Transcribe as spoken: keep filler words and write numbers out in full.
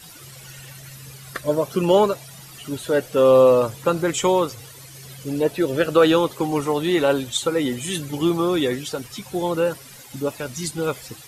Au revoir tout le monde. Je vous souhaite euh, plein de belles choses. Une nature verdoyante comme aujourd'hui. Là, le soleil est juste brumeux. Il y a juste un petit courant d'air. Il doit faire dix-neuf.